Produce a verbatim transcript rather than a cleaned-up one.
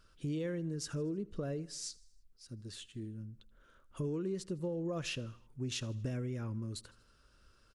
"Here in this holy place," said the student, "holiest of all Russia, we shall bury our most